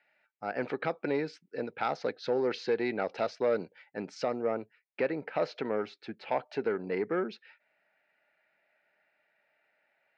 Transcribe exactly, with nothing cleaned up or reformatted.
Uh, and for companies in the past, like SolarCity, now Tesla and, and Sunrun, getting customers to talk to their neighbors